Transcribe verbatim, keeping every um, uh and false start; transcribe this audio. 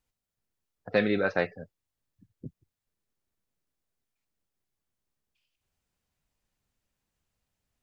هتعمل ايه بقى ساعتها؟